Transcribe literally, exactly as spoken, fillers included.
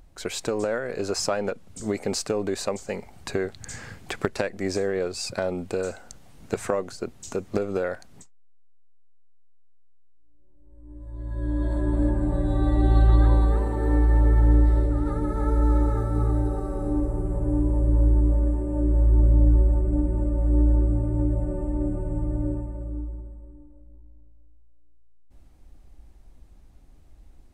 are still there is a sign that we can still do something to to protect these areas and uh, the frogs that, that live there.